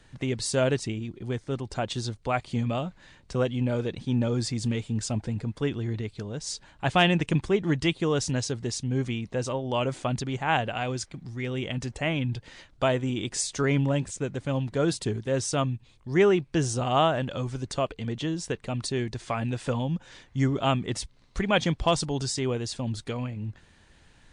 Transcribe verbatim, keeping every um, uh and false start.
the absurdity with little touches of black humor to let you know that he knows he's making something completely ridiculous. I find in the complete ridiculousness of this movie, there's a lot of fun to be had. I was really entertained by the extreme lengths that the film goes to. There's some really bizarre and over-the-top images that come to define the film. You, um, it's pretty much impossible to see where this film's going.